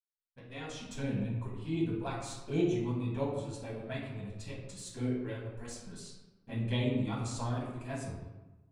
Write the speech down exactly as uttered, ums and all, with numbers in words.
But now she turned and could hear the blacks urging on their dogs as they were making an attempt to skirt round the precipice and gain the other side of the chasm.